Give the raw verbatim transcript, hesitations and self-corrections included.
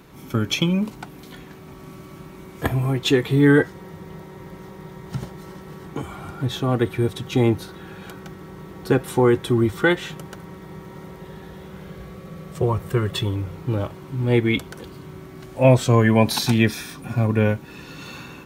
thirteen. And when I check here, I saw that you have to change tab for it to refresh. For thirteen. Now maybe also you want to see if how the